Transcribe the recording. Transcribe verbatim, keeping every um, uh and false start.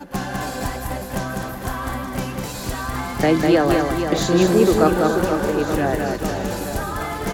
Доела. Я же не буду как-то играть.